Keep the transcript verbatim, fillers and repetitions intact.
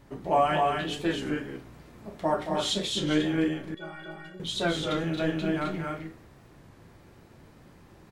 The blind is visited approximately sixty million people died in seventeen hundred.